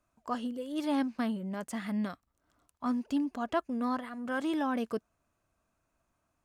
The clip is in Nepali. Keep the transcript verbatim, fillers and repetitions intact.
कहिल्यै ऱ्याम्पमा हिँड्न चाहन्नँ। अन्तिम पटक नराम्ररी लडेको।